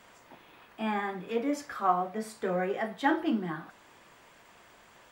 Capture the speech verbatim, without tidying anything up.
and it is called The Story of Jumping Mouth.